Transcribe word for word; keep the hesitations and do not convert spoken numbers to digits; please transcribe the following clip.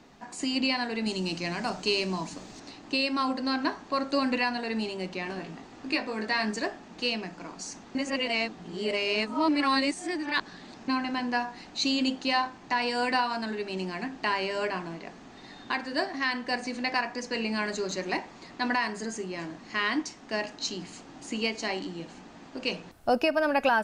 Succeed ചെയ്യുക എന്നുള്ളൊരു meaning ഒക്കെയാണ് കേട്ടോ. കെയിം ഓഫ്, കെയിം ഔട്ട് എന്ന് പറഞ്ഞാൽ പുറത്തു കൊണ്ടുവരിക എന്നുള്ളൊരു മീനിങ് ഒക്കെയാണ് വരുന്നത്. ഓക്കെ, അപ്പോൾ ഇവിടുത്തെ ആൻസർ കെയിം അക്രോസ്. എന്താ ക്ഷീണിക്കുക, ടയേർഡ് ആവുക എന്നുള്ളൊരു മീനിങ് ആണ്, ടയേർഡ് ആണ് വരിക. അടുത്തത് ഹാൻഡ് കർച്ചീഫിന്റെ കറക്റ്റ് സ്പെല്ലിംഗ് ആണ് ചോദിച്ചിട്ടുള്ളത്. നമ്മുടെ ആൻസർ സി ആണ്, hand kerchief, C H I E F. Okay okay അപ്പോൾ നമ്മുടെ ക്ലാസ്